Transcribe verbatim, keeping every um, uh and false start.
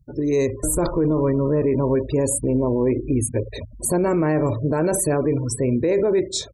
je svakoj novoj noveri, novoj pjesmi, novoj izvedbi. Sa nama evo danas je Albin Husein Begović,